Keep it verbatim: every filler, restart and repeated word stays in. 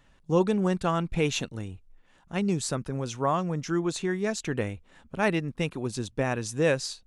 Logan went on patiently. I knew something was wrong when Drew was here yesterday, but I didn't think it was as bad as this.